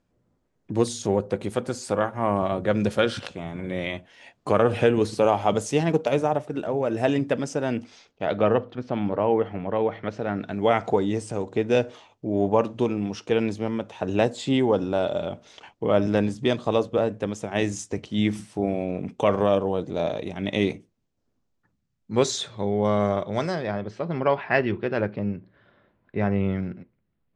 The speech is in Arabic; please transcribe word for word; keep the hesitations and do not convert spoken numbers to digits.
بص، هو التكييفات الصراحة جامدة فشخ يعني. قرار حلو الصراحة، بس يعني كنت عايز أعرف كده الأول، هل أنت مثلا يعني جربت مثلا مراوح ومراوح مثلا أنواع كويسة وكده، وبرضه المشكلة نسبيا ما اتحلتش، ولا ولا نسبيا خلاص بقى أنت مثلا عايز تكييف ومقرر، ولا يعني إيه؟ بص، هو هو انا يعني بستخدم مروح عادي وكده، لكن يعني